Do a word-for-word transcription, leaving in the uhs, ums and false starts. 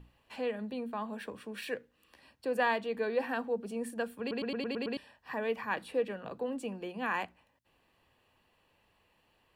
黑人病房和手术室。就在这个约翰霍普金斯的福利，海瑞塔确诊了宫颈鳞癌。